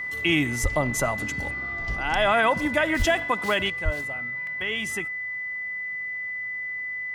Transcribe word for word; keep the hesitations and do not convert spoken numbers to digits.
is unsalvageable. I, I hope you've got your checkbook ready, because I'm basic.